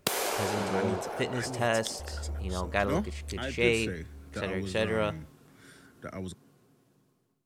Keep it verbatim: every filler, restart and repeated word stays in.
I mean, it's a fitness I test. You know, gotta no, look at your good shape, et cetera, et cetera. Um, that I was